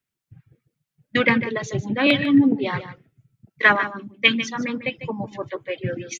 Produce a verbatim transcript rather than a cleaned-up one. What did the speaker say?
Durante la Segunda Guerra Mundial, trabajó intensamente como fotoperiodista.